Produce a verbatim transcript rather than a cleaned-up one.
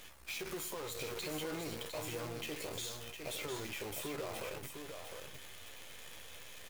She prefers the tender meat of young chickens as her ritual food offering.